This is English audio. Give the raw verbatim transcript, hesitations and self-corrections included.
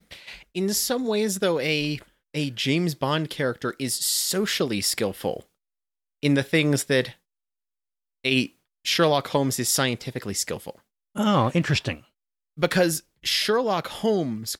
In some ways, though, a a James Bond character is socially skillful in the things that a Sherlock Holmes is scientifically skillful. Oh, interesting. Because Sherlock Holmes